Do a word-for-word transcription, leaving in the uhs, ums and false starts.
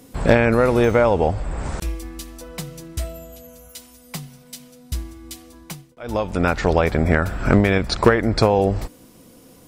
and readily available. I love the natural light in here. I mean, it's great until